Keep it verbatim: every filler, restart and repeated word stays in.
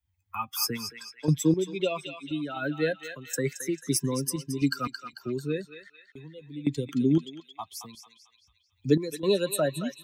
absinkt und somit wieder auf den Idealwert von sechzig bis neunzig Milligramm Glukose für hundert Milliliter Blut absinkt. Wenn wir jetzt längere Zeit nicht